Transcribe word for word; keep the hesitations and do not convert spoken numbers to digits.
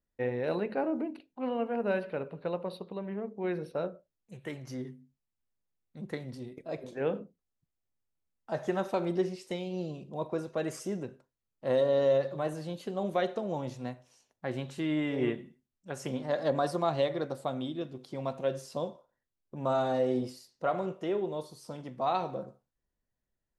É, ela encarou bem tranquilo, na verdade, cara, porque ela passou pela mesma coisa, sabe? Entendi, entendi. Aqui, Entendeu? aqui na família a gente tem uma coisa parecida, é, mas a gente não vai tão longe, né? A Sim. gente, assim, é, é mais uma regra da família do que uma tradição, mas para manter o nosso sangue bárbaro,